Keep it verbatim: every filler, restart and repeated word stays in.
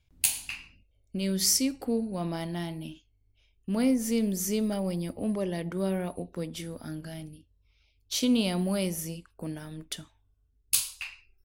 Ni usiku wa manane. Mwezi mzima wenye umbo la duara upo juu angani. Chini ya mwezi kuna mto.